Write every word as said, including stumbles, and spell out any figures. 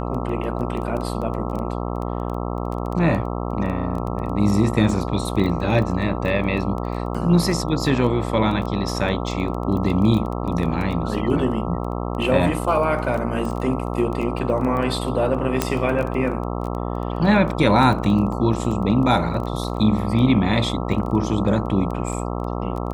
é complicado estudar por conta. É, é, existem essas possibilidades, né? Até mesmo. Não sei se você já ouviu falar naquele site Udemy, Udemy, não sei. Udemy. Já é. ouvi falar, cara, mas tem que, eu tenho que dar uma estudada pra ver se vale a pena. Não, é porque lá tem cursos bem baratos e vira e mexe tem cursos gratuitos.